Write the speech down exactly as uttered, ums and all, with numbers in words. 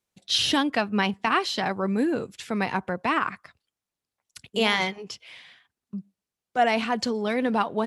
chunk of my fascia removed from my upper back. Yeah. And, but I had to learn about what